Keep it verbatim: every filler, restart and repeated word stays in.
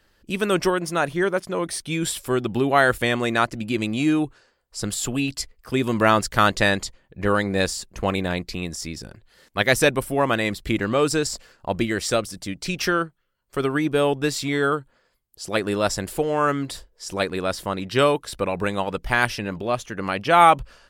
Even though Jordan's not here, that's no excuse for the Blue Wire family not to be giving you some sweet Cleveland Browns content during this twenty nineteen season. Like I said before, my name's Peter Moses. I'll be your substitute teacher for the rebuild this year. Slightly less informed, slightly less funny jokes, but I'll bring all the passion and bluster to my job